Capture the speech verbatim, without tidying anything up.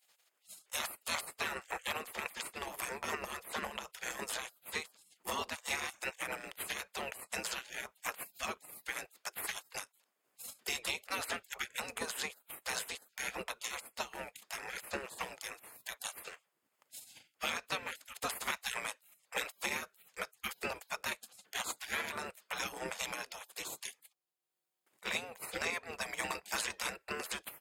Erst gestern, am einundzwanzigsten November neunzehnhundertdreiundsechzig, wurde er in einem Zeitungsinserat als Volksfeind bezeichnet. Die Gegner sind aber angesichts der sichtbaren Begeisterung der Massen um den vergessen. Heute macht auch das Wetter mit. Man fährt mit offenem Verdeck per strahlend blauem Himmel durch die Stadt. Links neben dem jungen Präsidenten sitzt